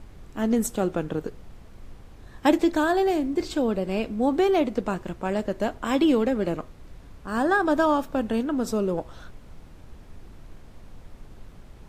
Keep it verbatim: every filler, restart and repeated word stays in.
Uninstall பண்றது. அடுத்து காலையில எந்திரிச்ச உடனே மொபைல் எடுத்து பாக்குற பழக்கத்தை அடியோட விடணும். அலாம தான் ஆஃப் பண்றேன்னு நம்ம சொல்லுவோம்.